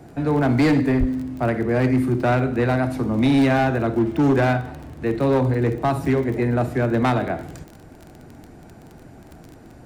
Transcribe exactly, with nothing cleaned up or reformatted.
Un ambiente para que podáis disfrutar de la gastronomía, de la cultura, de todo el espacio que tiene la ciudad de Málaga.